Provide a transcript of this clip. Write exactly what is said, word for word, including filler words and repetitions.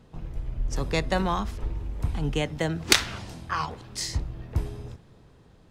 So get them off and get them out.